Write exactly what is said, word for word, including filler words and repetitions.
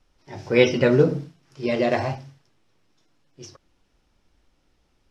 आपको H W दिया जा रहा है।